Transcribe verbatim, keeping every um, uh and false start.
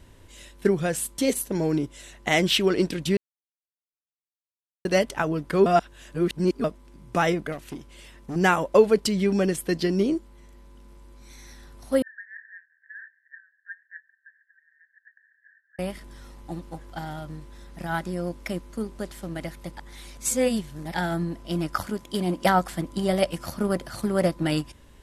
through her testimony, and she will introduce that. I will go uh, her biography. Now, over to you, Minister Janine. Om op um, Radio Cape Pulpit vanmiddag te sê, um, en ek groet een en elk van julle. Ek groot, glo dat my